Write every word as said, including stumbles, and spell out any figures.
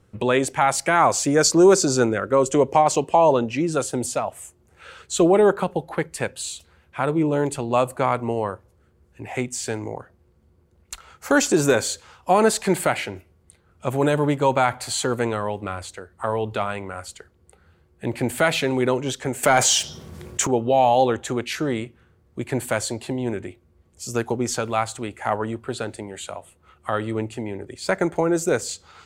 Blaise Pascal, C S Lewis is in there, goes to Apostle Paul and Jesus himself. So what are a couple quick tips? How do we learn to love God more and hate sin more? First is this, honest confession of whenever we go back to serving our old master, our old dying master. In confession, we don't just confess to a wall or to a tree, we confess in community. This is like what we said last week. How are you presenting yourself? Are you in community? Second point is this,